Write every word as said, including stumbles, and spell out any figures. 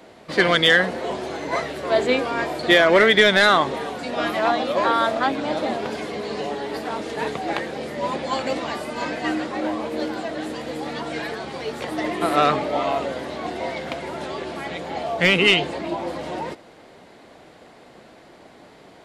It's in one year. Was he? Yeah, what are we doing now? Um, Haunted Mansion. Uh-oh. Hey.